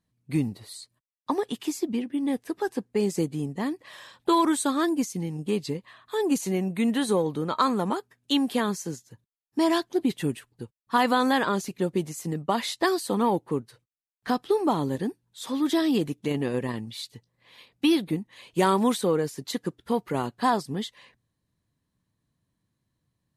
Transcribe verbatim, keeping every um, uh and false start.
gündüz. Ama ikisi birbirine tıpatıp benzediğinden doğrusu hangisinin gece, hangisinin gündüz olduğunu anlamak imkansızdı. Meraklı bir çocuktu. Hayvanlar ansiklopedisini baştan sona okurdu. Kaplumbağaların solucan yediklerini öğrenmişti. Bir gün yağmur sonrası çıkıp toprağa kazmış,